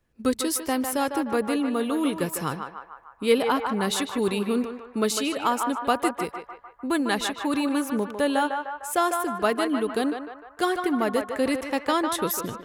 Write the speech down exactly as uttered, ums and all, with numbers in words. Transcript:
بہٕ چھس تمہ ساتہٕ بدِل ملوٗل گژھان ییٚلہ اکھ نشہٕ خوٗری ہنٛد مشیر آسنہٕ پتہٕ تہ بہٕ نشہٕ خوٗری منٛز مبتلا ساسہٕ بدٮ۪ن لوٗکن کانٛہہ تہ مدد کٔرتھ ہٮ۪کان چھُس نہٕ۔